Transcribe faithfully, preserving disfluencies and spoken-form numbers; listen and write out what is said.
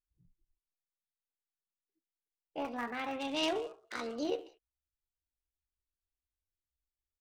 Per la Mare de Déu, al llit.